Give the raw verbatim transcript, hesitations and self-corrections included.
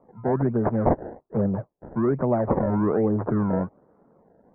build your business, and create the lifestyle you always dreamed of.